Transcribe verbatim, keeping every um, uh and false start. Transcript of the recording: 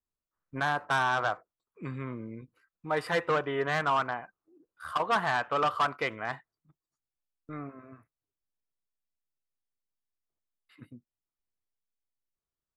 หน้าตาแบบอือหือไม่ใช่ตัวดีแน่นอนอ่ะเขาก็หาตัวละครเก่งนะอืม